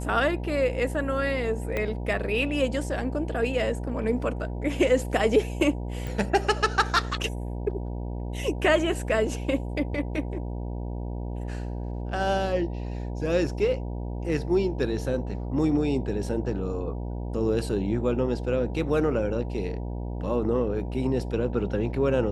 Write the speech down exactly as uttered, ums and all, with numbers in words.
sabe que esa no es el carril y ellos se van contravía, es como no importa, es calle. Calle es calle. Ay, ¿sabes qué? Es muy interesante, muy muy interesante lo, todo eso. Yo igual no me esperaba. Qué bueno, la verdad que, wow, no, qué inesperado, pero también qué buena noticia.